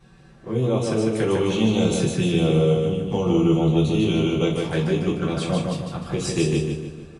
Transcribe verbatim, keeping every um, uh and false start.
Oui, alors c'est vrai qu'à l'origine, c'était euh, uniquement le, le vendredi, le Black Friday, l'opération. Après, c'est